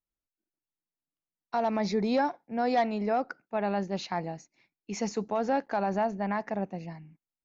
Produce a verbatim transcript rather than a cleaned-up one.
A la majoria no hi ha ni lloc per a les deixalles, i se suposa que les has d'anar carretejant.